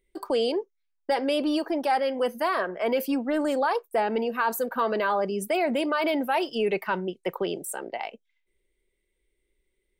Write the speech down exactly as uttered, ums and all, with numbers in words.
queen that maybe you can get in with them. And if you really like them and you have some commonalities there, they might invite you to come meet the queen someday.